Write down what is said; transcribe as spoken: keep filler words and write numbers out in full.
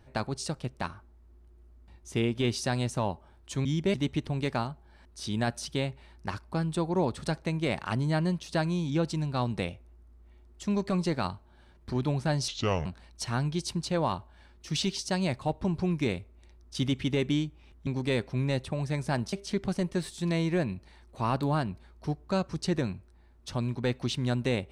다고 지적했다. 세계 시장에서 중이백 지디피 통계가 지나치게 낙관적으로 조작된 게 아니냐는 주장이 이어지는 가운데 중국 경제가 부동산 시장 장기 침체와 주식 시장의 거품 붕괴, 지디피 대비 인국의 국내 총생산 칠 퍼센트 수준에 이른 과도한 국가 부채 등 천구백구십 년대